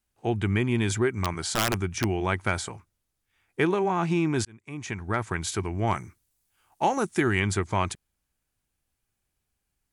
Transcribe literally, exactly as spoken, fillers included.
Old Dominion is written on the side of the jewel-like vessel. Elohim is an ancient reference to the One. All Ethereans are thought